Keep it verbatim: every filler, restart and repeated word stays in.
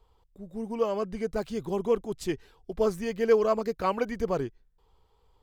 কুকুরগুলো আমার দিকে তাকিয়ে গড়গড় করছে। ওপাশ দিয়ে গেলে ওরা আমাকে কামড়ে দিতে পারে।